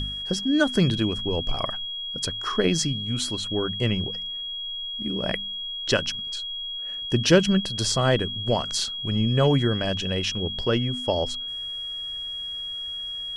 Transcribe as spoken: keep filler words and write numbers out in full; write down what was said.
has nothing to do with willpower. That's a crazy, useless word anyway. You lack judgment. The judgment to decide at once when you know your imagination will play you false